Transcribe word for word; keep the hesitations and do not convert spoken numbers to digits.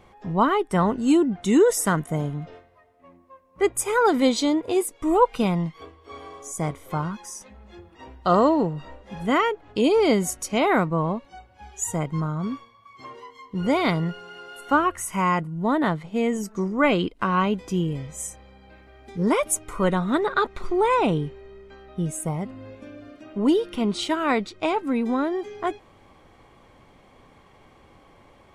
Why don't you do something?" "The television is broken," said Fox. "Oh, that is terrible," said Mom. Then Fox had one of his great ideas. "Let's put on a play," he said. "We can charge everyone a